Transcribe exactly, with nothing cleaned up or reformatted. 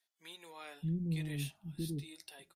Meanwhile, Meanwhile Girish, a steel tycoon,